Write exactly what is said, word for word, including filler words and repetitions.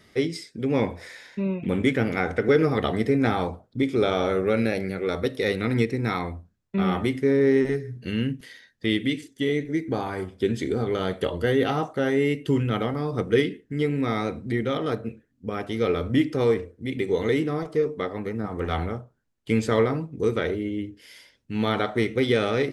ấy, đúng không? Ừ. Mình biết rằng à, trang web nó hoạt động như thế nào, biết là frontend hoặc là backend nó như thế nào, à, Ừ. biết cái ừ, thì biết chế viết bài chỉnh sửa hoặc là chọn cái app cái tool nào đó nó hợp lý, nhưng mà điều đó là bà chỉ gọi là biết thôi, biết để quản lý nó chứ bà không thể nào mà làm đó chuyên sâu lắm. Bởi vậy mà đặc biệt bây giờ ấy